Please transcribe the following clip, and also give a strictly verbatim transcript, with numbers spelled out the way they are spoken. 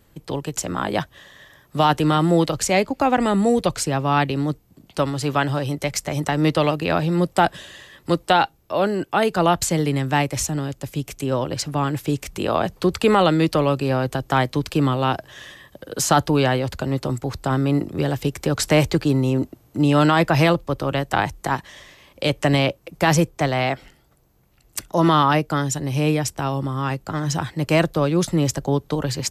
tulkitsemaan ja vaatimaan muutoksia. Ei kukaan varmaan muutoksia vaadi tuommoisiin vanhoihin teksteihin tai mytologioihin, mutta, mutta on aika lapsellinen väite sanoa, että fiktio olisi vaan fiktio. Et tutkimalla mytologioita tai tutkimalla satuja, jotka nyt on puhtaammin vielä fiktioksi tehtykin, niin, niin on aika helppo todeta, että, että ne käsittelee omaa aikaansa, ne heijastaa omaa aikaansa. Ne kertoo just niistä kulttuurisista